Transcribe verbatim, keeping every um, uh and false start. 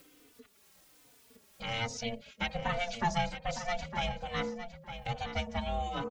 É, sim. É que pra gente fazer isso precisa de tempo, né? Eu tô tentando